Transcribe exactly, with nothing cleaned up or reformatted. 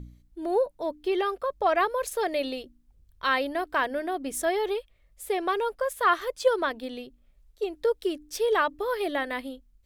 ମୁଁ ଓକିଲଙ୍କ ପରାମର୍ଶ ନେଲି, ଆଇନ କାନୁନ ବିଷୟରେ ସେମାନଙ୍କ ସାହାଯ୍ୟ ମାଗିଲି, କିନ୍ତୁ କିଛି ଲାଭ ହେଲା ନାହିଁ!